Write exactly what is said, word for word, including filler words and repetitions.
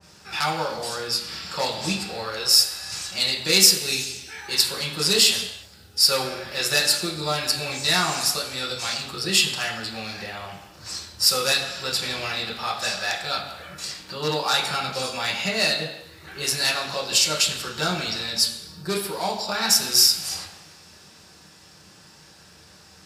power auras called weak auras, and it basically is for inquisition. So as that squiggly line is going down, it's letting me know that my inquisition timer is going down. So that lets me know when I need to pop that back up. The little icon above my head is an add-on called Destruction for Dummies, and it's good for all classes